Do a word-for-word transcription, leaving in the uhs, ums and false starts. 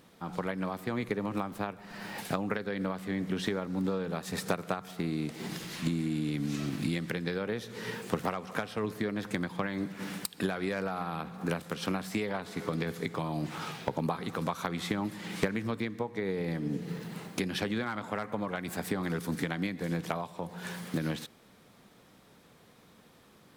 por la innovación y queremos lanzar un reto de innovación inclusiva al mundo de las startups y, y, y emprendedores, pues para buscar soluciones que mejoren la vida de, la, de las personas ciegas y con, y, con, o con baja, y con baja visión, y al mismo tiempo que, que nos ayuden a mejorar como organización en el funcionamiento, en el trabajo de nuestro